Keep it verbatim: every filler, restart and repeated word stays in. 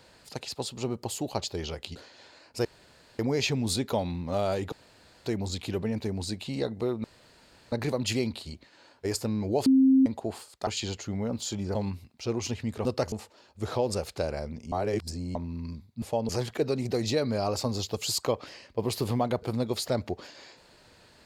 w taki sposób, żeby posłuchać tej rzeki. Zajmuję się muzyką i tej muzyki, robieniem tej muzyki, jakby nagrywam dźwięki. Jestem łowcą dźwięków, w całości rzecz ujmując, czyli tam przeróżnych mikrofonów wychodzę w teren i fonów. Za chwilkę do nich dojdziemy, ale sądzę, że to wszystko po prostu wymaga pewnego wstępu.